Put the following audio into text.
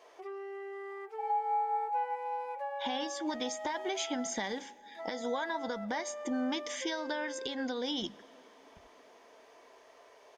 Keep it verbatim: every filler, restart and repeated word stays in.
Hayes would establish himself as one of the best midfielders in the league.